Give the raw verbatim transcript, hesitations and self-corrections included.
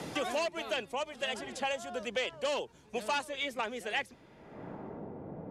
For Britain, for Britain actually challenge you to debate. Go. Mufasa Islam is an ex.